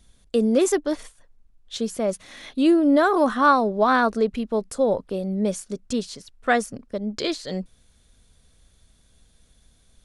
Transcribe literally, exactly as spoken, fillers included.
"Elizabeth," she says, "you know how wildly people talk in Miss Letitia's present condition."